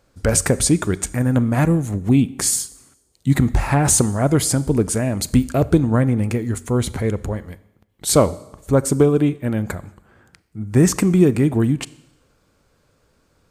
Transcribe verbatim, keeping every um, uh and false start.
best kept secrets. And in a matter of weeks, you can pass some rather simple exams, be up and running, and get your first paid appointment. So, flexibility and income. This can be a gig where you